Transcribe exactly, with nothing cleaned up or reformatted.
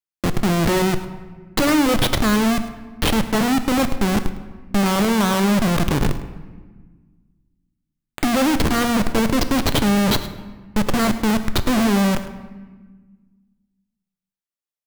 and then, during which time she fell into the pit, not allowing him to get it. And every time the focus was changed, the cat looked to her